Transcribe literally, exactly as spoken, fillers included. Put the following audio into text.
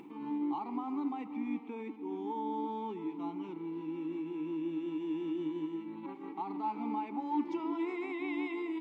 арманым ай түйт ойғаңыр, ардағым ай болчу